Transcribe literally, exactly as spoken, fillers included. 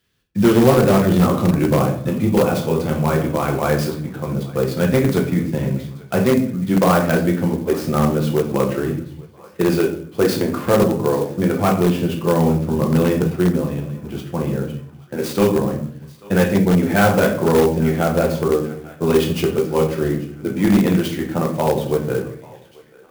there's a lot of doctors now come to Dubai, and people ask all the time, why Dubai? Why has this become this place? And I think it's a few things. I think Dubai has become a place synonymous with luxury. It is a place of incredible growth. I mean, the population has grown from a million to three million in just twenty years, and it's still growing. And I think when you have that growth and you have that sort of relationship with luxury, the beauty industry kind of follows with it.